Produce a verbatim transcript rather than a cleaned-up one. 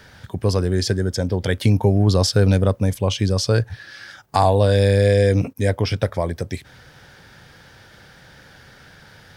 Kúpil za deväťdesiatdeväť centov tretinkovú zase v nevratnej fľaši zase. Ale akože tá kvalita tých